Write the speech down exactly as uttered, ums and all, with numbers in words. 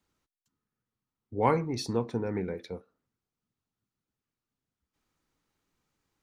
Wine is not an emulator.